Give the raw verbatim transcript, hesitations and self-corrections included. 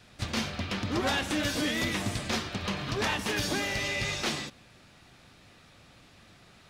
Rest in peace. Rest in peace.